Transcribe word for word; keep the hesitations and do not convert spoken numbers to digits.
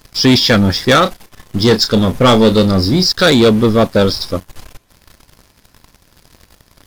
przyjścia na świat. Dziecko ma prawo do nazwiska i obywatelstwa.